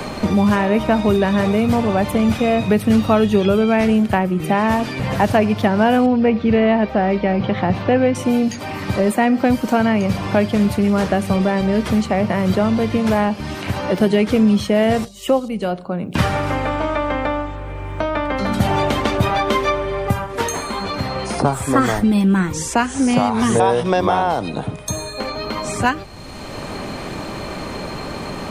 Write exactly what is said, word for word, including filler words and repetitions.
محرک و هل دهنده ما بابت اینکه بتونیم کارو جلو ببریم قوی‌تر، حتی اگه کمرمون بگیره، حتی اگر که خسته بشیم سعی می‌کنیم کوتاه نگیم. کاری که میتونیم از دستمون برمیاد تو این شرایط انجام بدیم و تا جایی که میشه شغل ایجاد کنیم. سهم من سهم من سهم من سهم